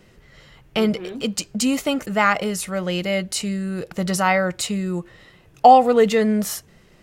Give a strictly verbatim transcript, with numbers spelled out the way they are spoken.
And mm-hmm. it, do you think that is related to the desire to all religions